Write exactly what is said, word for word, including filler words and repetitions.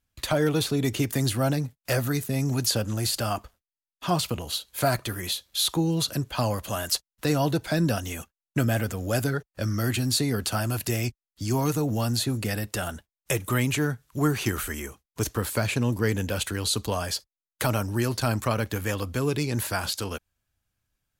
tirelessly to keep things running, everything would suddenly stop. Hospitals, factories, schools, and power plants, they all depend on you. No matter the weather, emergency, or time of day, you're the ones who get it done. At Grainger, we're here for you with professional-grade industrial supplies. Count on real-time product availability and fast delivery.